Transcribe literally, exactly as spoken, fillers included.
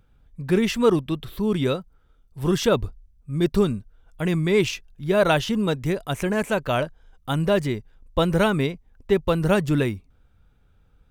ग्रीष्म ऋतूत सूर्य वृषभ, मिथुन आणि मेष या राशींमध्ये असण्याचा काळ अंदाजे पंधरा मे ते पंधरा जुलै.